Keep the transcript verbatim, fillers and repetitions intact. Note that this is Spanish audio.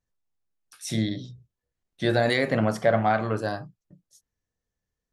Sí, yo también digo que tenemos que armarlo, o sea,